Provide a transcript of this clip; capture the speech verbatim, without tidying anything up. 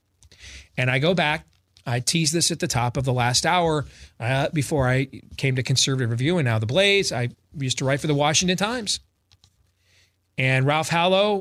And I go back, I teased this at the top of the last hour uh, before I came to Conservative Review and now The Blaze. I used to write for the Washington Times. And Ralph Hallow